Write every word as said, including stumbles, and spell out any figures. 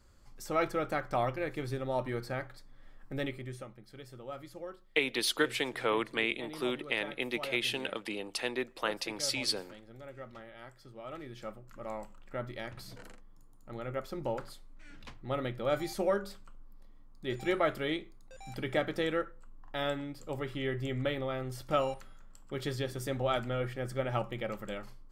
Select to attack target, it gives you the mob you attacked, and then you can do something. So this is the Levy Sword. A description code may include an indication of the intended planting season. I'm gonna grab my axe as well. I don't need the shovel, but I'll grab the axe. I'm gonna grab some bolts. I'm gonna make the Levy Sword, the three by three, the Decapitator, and over here the mainland spell, which is just a simple add motion that's gonna help me get over there.